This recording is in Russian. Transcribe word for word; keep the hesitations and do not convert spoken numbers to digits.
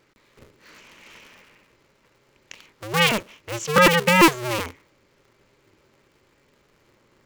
Вы весьма любезны.